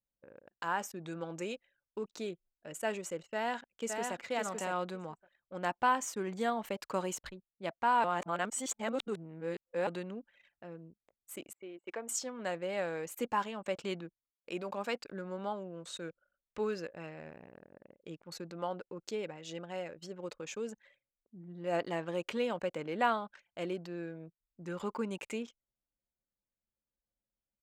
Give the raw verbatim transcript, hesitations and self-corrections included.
heu, à se demander: «OK, heu, ça je sais le faire, qu'est-ce que ça crée à l'intérieur de moi?» On n'a pas ce lien en fait corps-esprit. Il y a pas dans l'âme système de nous, hem, c'est c'est c'est comme si on avait, heu, séparé en fait les deux et donc en fait, le moment où on se pose, heu et qu'on se demande: «OK, bah, j'aimerais, heu, vivre autre chose», la la vraie clé en fait, elle est là, hein, elle est de de reconnecter